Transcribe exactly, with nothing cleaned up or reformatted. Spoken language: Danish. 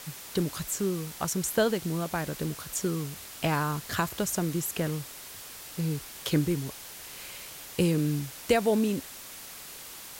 demokratiet, og som stadigvæk modarbejder demokratiet, er kræfter, som vi skal øh, kæmpe imod. Øhm, der, hvor min